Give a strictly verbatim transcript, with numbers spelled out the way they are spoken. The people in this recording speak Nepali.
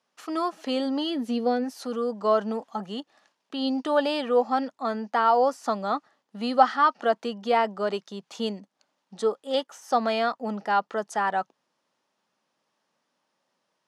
आफ्नो फिल्मी जीवन सुरु गर्नुअघि पिन्टोले रोहन अन्ताओसँग विवाह प्रतिज्ञा गरेकी थिइन्, जो एक समय उनका प्रचारक